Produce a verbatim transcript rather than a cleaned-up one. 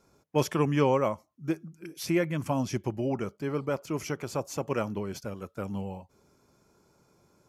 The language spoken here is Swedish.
vad ska de göra? Det, segern fanns ju på bordet. Det är väl bättre att försöka satsa på den då istället än att